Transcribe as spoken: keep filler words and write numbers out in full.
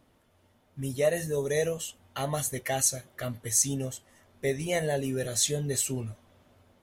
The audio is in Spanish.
Millares de obreros, amas de casa, campesinos, pedían la liberación de Zuno.